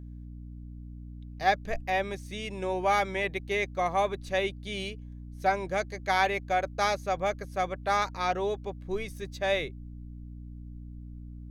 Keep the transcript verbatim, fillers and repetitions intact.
FMC Novamed के कहब छै कि सङ्घक कार्यकर्तासभक सभटा आरोप फुसि छै।